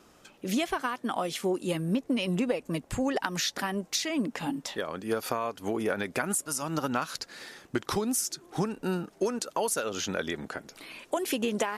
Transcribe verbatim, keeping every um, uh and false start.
Wir verraten euch, wo ihr mitten in Lübeck mit Pool am Strand chillen könnt. Ja, und ihr erfahrt, wo ihr eine ganz besondere Nacht mit Kunst, Hunden und Außerirdischen erleben könnt. Und wir gehen da